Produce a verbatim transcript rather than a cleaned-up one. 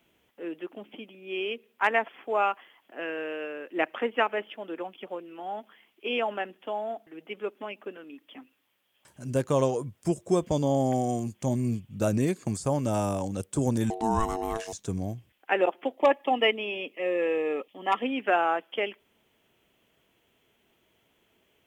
euh, de concilier à la fois euh, la préservation de l'environnement et en même temps le développement économique. D'accord, alors pourquoi pendant tant d'années, comme ça, on a, on a tourné le dos, justement ? Alors pourquoi tant d'années ? euh, On arrive à quelques